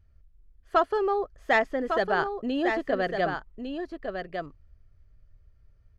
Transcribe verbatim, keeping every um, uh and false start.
ఫఫమౌ శాసనసభ నియోజకవర్గం నియోజకవర్గం